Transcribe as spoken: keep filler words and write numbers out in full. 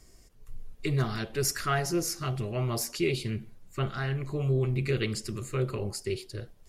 Innerhalb des Kreises hat Rommerskirchen von allen Kommunen die geringste Bevölkerungsdichte.